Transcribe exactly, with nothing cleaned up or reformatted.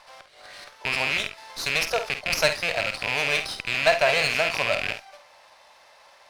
Aujourd'hui, ce best-of est consacré à notre rubrique « Les matériels increvables ».